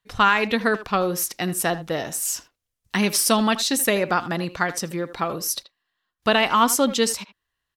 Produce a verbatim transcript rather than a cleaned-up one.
replied to her post and said this: I have so much to say about many parts of your post, but I also just